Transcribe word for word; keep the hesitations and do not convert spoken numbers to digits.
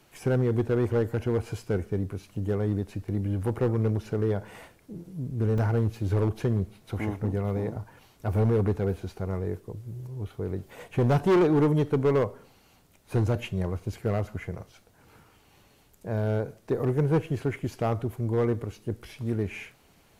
extrémně obětavých lékařů a sester, kteří prostě dělají věci, které by opravdu nemuseli a byli na hranici zhroucení, co všechno dělali a, a velmi obětavě se starali jako o svoje lidi. Čili na téhle úrovni to bylo senzační a vlastně skvělá zkušenost. E, ty organizační složky státu fungovaly prostě příliš